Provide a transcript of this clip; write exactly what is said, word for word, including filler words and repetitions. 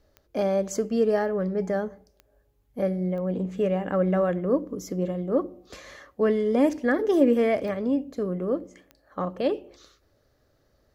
السوبيريور والميدل والانفيريور او اللور لوب والسوبيريور لوب. والليفت لانج هي بها يعني تو لوبز. اوكي